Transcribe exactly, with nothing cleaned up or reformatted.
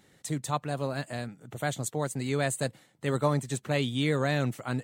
to top-level um, professional sports in the U S that they were going to just play year-round, and